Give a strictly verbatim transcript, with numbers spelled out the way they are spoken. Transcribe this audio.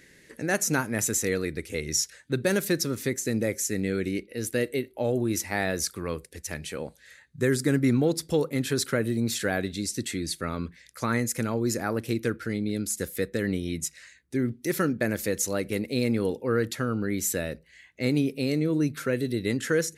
And that's not necessarily the case. The benefits of a fixed index annuity is that it always has growth potential. There's going to be multiple interest crediting strategies to choose from. Clients can always allocate their premiums to fit their needs through different benefits like an annual or a term reset. Any annually credited interest